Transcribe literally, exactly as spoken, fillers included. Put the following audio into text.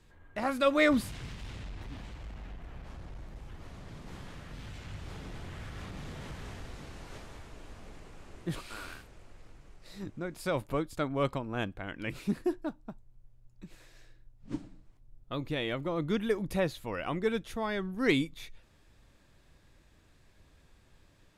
It has no wheels. Note to self, boats don't work on land, apparently. Okay, I've got a good little test for it. I'm going to try and reach